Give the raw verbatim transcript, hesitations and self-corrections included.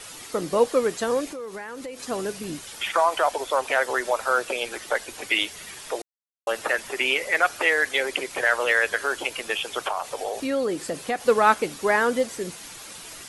From Boca Raton to around Daytona Beach. Strong tropical storm category one hurricanes expected to be the low intensity, and up there near the Cape Canaveral area, the hurricane conditions are possible. Fuel leaks have kept the rocket grounded since